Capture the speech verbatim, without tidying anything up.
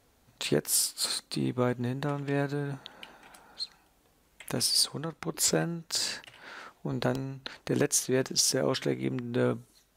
Jetzt die beiden hinteren Werte, das ist hundert Prozent und dann der letzte Wert ist der ausschlaggebende